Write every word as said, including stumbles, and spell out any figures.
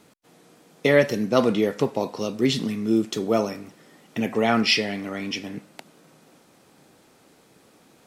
Erith and Belvedere Football Club recently moved to Welling in a ground-sharing arrangement.